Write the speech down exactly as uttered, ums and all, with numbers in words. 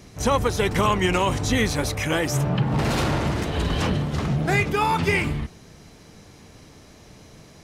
Tough as they come, you know. Jesus Christ. Hey, doggy!